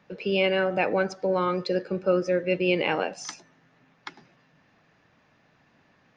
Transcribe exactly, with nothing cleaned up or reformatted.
a piano that once belonged to the composer Vivian Ellis.